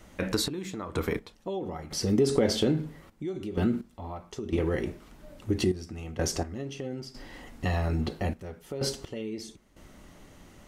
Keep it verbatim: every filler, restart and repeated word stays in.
get the solution out of it. Alright, so in this question, you're given a two D array, which is named as dimensions, and at the first place,